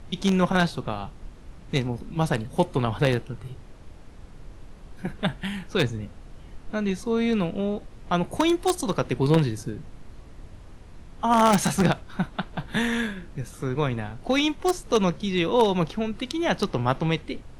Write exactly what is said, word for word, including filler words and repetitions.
最近の話とか、ね、もうまさにホットな話題だったんで。そうですね。なんでそういうのを、あの、コインポストとかってご存知です？ああ、さすが。すごいな。コインポストの記事を、まあ、基本的にはちょっとまとめて、